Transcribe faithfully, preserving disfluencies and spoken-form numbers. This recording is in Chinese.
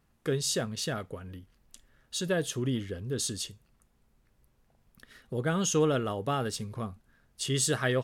跟向下管理，是在处理人的事情。我刚刚说了老爸的情况，其实还有